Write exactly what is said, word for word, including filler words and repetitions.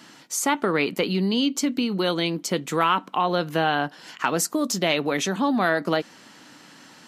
separate, that you need to be willing to drop all of the, how was school today? Where's your homework? Like,